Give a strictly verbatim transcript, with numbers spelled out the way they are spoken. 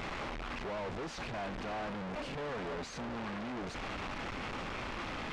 While this cat died in the carrier, someone used